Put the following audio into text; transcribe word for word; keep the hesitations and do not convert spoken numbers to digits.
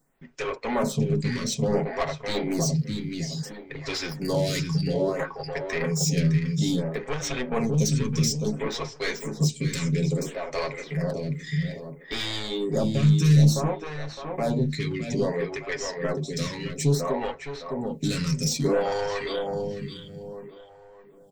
te lo tomas solo te lo solo para ti mismo. Entonces no hay como una competencia y te pueden salir bonitas fotos, incluso puedes también rescatar. Y aparte de eso, algo que últimamente pues me ha gustado mucho es como la natación.